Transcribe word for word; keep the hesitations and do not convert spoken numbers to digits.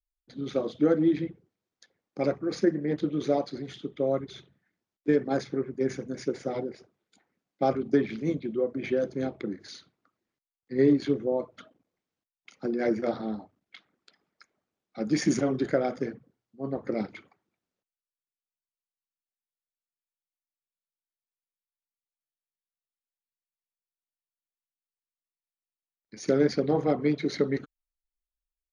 dos autos de origem, para prosseguimento dos atos instrutórios, demais providências necessárias para o deslinde do objeto em apreço. Eis o voto, aliás, a, a decisão de caráter monocrático. Excelência, novamente o seu microfone.